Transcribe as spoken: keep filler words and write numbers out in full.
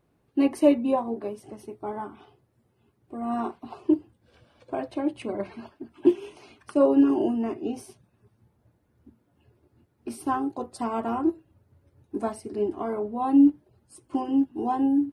Nag-side view ako guys kasi para para para torture. So, unang-una is isang kutsarang Vaseline or one spoon, one